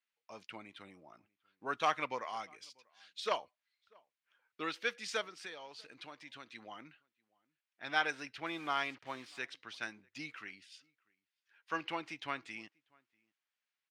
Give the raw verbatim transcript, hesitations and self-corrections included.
of twenty twenty-one. We're talking about August. So there was fifty-seven sales in twenty twenty-one, and that is a twenty-nine point six percent decrease from twenty twenty,